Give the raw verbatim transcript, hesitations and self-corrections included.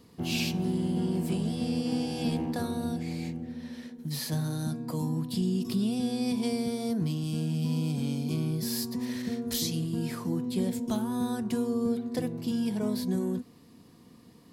Výtah v zákoutí knihy míst, příchutě v pádu trpký hroznou.